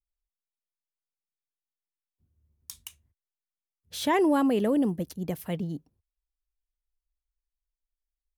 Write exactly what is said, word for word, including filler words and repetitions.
Shanuwa mai launin baƙi da fari.